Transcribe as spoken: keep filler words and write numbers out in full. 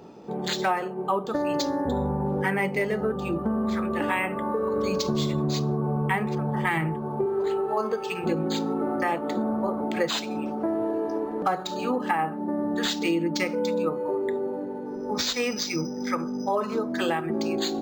Israel out of Egypt, and I delivered you from the hand of the Egyptians, and from the hand of all the kingdoms that were oppressing you. But you have this day rejected your God, who saves you from all your calamities